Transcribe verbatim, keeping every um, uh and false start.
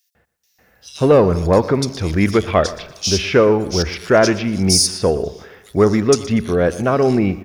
Hello and welcome to Lead with Heart, the show where strategy meets soul, where we look deeper at not only